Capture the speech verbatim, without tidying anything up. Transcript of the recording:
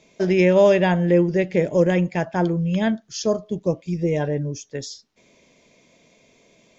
Aspaldi egoeran leudeke orain Katalunian Sortuko kidearen ustez.